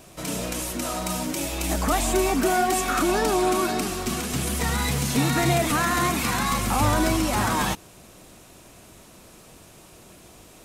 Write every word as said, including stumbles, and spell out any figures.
Equestria Girls crew, keeping it hot on the yacht.